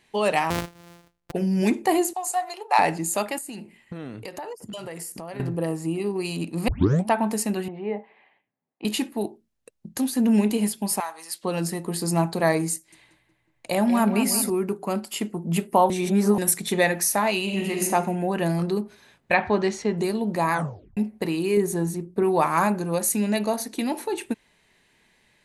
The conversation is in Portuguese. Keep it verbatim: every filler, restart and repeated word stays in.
explorar com muita responsabilidade. Só que assim, Hum, eu tava estudando a história do Brasil e vendo o que tá acontecendo hoje em dia, e tipo, estão sendo muito irresponsáveis explorando os recursos naturais. É um absurdo quanto, tipo, de povos indígenas que tiveram que sair de onde eles estavam morando para poder ceder lugar pra empresas e pro agro, assim, um negócio que não foi, tipo,